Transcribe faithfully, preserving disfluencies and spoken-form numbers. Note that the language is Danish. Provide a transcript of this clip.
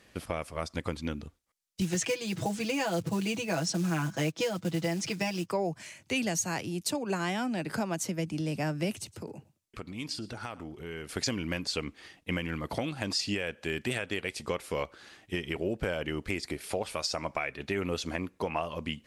fra, fra resten af kontinentet. De forskellige profilerede politikere, som har reageret på det danske valg i går, deler sig i to lejre, når det kommer til, hvad de lægger vægt på. På den ene side, der har du øh, for eksempel en mand som Emmanuel Macron. Han siger, at øh, det her det er rigtig godt for øh, Europa og det europæiske forsvarssamarbejde. Det er jo noget, som han går meget op i.